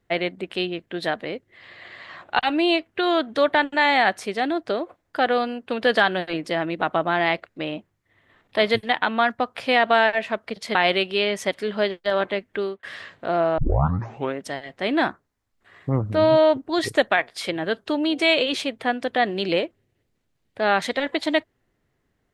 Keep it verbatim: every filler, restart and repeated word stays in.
বাইরের দিকেই একটু যাবে। আমি একটু দোটানায় আছি জানো তো, কারণ তুমি তো জানোই যে আমি বাবা মার এক মেয়ে। তাই জন্য আমার পক্ষে আবার সবকিছু বাইরে গিয়ে সেটেল হয়ে যাওয়াটা একটু আহ হয়ে যায়, তাই না? হুম তো হুম। বুঝতে পারছি না, তো তুমি যে এই সিদ্ধান্তটা নিলে, তা সেটার পেছনে